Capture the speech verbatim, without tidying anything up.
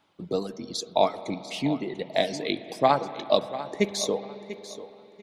abilities are computed as a product of pixel